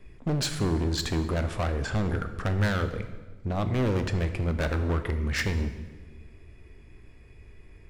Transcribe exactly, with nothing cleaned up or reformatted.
Min's food is to gratify his hunger, primarily, not merely to make him a better working machine.